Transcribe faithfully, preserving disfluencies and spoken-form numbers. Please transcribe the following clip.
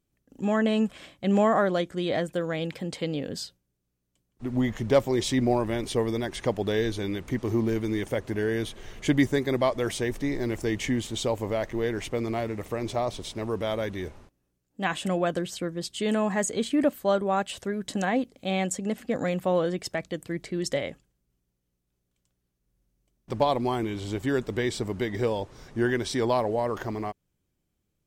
morning, and more are likely as the rain continues. We could definitely see more events over the next couple days, and the people who live in the affected areas should be thinking about their safety, and if they choose to self-evacuate or spend the night at a friend's house, it's never a bad idea. National Weather Service Juneau has issued a flood watch through tonight, and significant rainfall is expected through Tuesday. The bottom line is, is if you're at the base of a big hill, you're going to see a lot of water coming up.